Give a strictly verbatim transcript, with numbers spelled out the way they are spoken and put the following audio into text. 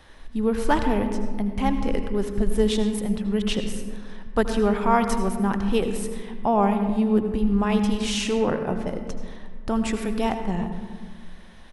You were flattered and tempted with positions and riches, but your heart was not his, or you would be mighty sure of it. Don't you forget that.